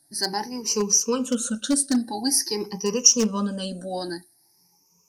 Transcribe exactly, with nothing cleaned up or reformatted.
Zabarwił się w słońcu soczystym połyskiem eterycznie wonnej błony.